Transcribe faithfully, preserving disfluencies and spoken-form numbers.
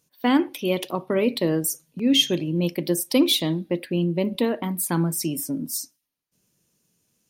Fan theatre operators usually make a distinction between winter and summer seasons.